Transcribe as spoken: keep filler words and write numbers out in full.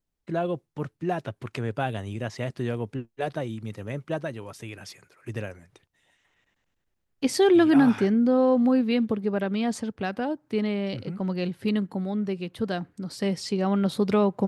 Lo hago por plata, porque me pagan y gracias a esto yo hago plata y mientras me den plata yo voy a seguir haciéndolo, literalmente. Eso es lo Y, que no ah, entiendo muy bien, porque para mí hacer plata tiene eh, ujú, como que el fin en común de que, chuta, no sé, sigamos nosotros